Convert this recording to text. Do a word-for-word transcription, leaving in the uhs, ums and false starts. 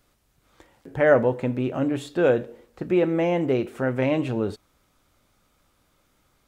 The parable can be understood to be a mandate for evangelism.